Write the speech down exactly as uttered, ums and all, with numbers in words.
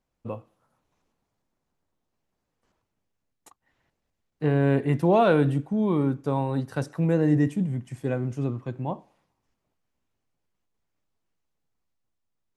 là-bas. Euh, et toi, euh, du coup, euh, t'en- il te reste combien d'années d'études vu que tu fais la même chose à peu près que moi?